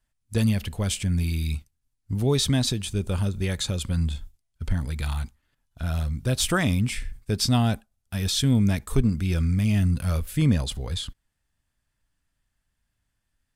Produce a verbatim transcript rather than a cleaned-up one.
Then you have to question the voice message that the hus- the ex-husband apparently got. Um, that's strange. That's not, I assume that couldn't be a man, a female's voice.